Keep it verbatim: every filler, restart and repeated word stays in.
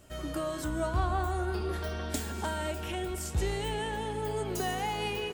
goes wrong, I can still